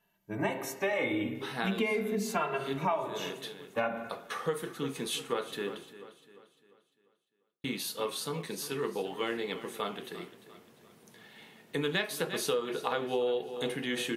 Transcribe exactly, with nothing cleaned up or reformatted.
The next day, he gave his son a pouch that a perfectly constructed piece of some considerable learning and profundity. In the next episode, I will introduce you